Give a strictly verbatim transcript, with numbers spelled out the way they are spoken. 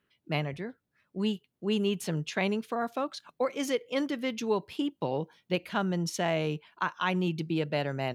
manager, we we need some training for our folks? Or is it individual people that come and say, I, I need to be a better manager?